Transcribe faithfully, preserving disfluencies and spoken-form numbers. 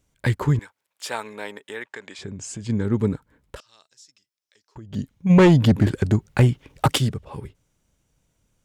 ꯑꯩꯈꯣꯏꯅ ꯆꯥꯡ ꯅꯥꯏꯅ ꯑꯦꯌꯔ ꯀꯟꯗꯤꯁꯟ ꯁꯤꯖꯤꯟꯅꯔꯨꯕꯅ ꯊꯥ ꯑꯁꯤꯒꯤ ꯑꯩꯈꯣꯏꯒꯤ ꯃꯩꯒꯤ ꯕꯤꯜ ꯑꯗꯨ ꯑꯩ ꯑꯀꯤꯕ ꯐꯥꯎꯏ꯫